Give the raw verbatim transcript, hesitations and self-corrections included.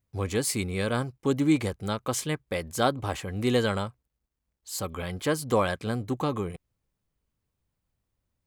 म्हज्या सिनियरान पदवी घेतना कसलें पेज्जाद भाशण दिलें जाणा, सगळ्यांच्याच दोळ्यांतल्यान दुकां गळ्ळीं.